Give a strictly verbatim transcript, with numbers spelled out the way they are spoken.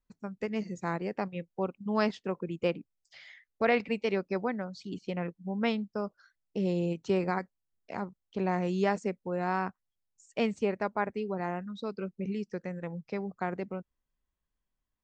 bastante necesaria también por nuestro criterio. Por el criterio que, bueno, sí, si en algún momento eh, llega a que la I A se pueda en cierta parte igualar a nosotros, pues listo, tendremos que buscar de pronto